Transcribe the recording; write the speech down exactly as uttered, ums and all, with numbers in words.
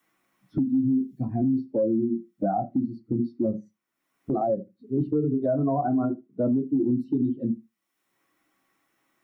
zu diesem geheimnisvollen Werk dieses Künstlers bleibt. Ich würde so gerne noch einmal, damit du uns hier nicht ent